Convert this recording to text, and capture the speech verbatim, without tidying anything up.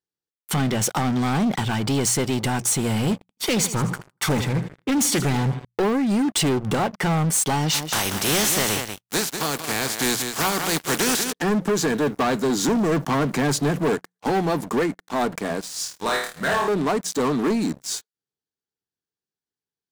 Find us online at idea city dot c a, Facebook, Twitter, Instagram, or youtube.com slash IdeaCity. This podcast is proudly produced and presented by the Zoomer Podcast Network, home of great podcasts like Marilyn Lightstone Reads.